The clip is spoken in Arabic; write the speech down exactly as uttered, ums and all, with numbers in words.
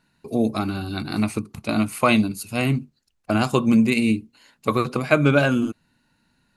وانا انا في انا في فاينانس فاهم. فانا هاخد من دي ايه؟ فكنت بحب بقى